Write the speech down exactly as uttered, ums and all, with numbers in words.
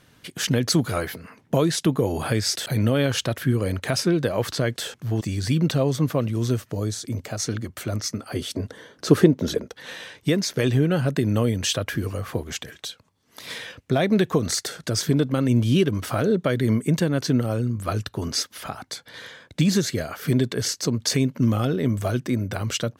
Schnell zugreifen. Boys to Go heißt ein neuer Stadtführer in Kassel, der aufzeigt, wo die siebentausend von Joseph Beuys in Kassel gepflanzten Eichen zu finden sind. Jens Wellhöhner hat den neuen Stadtführer vorgestellt. Bleibende Kunst, das findet man in jedem Fall bei dem Internationalen Waldkunstpfad. Dieses Jahr findet es zum zehnten Mal im Wald in Darmstadt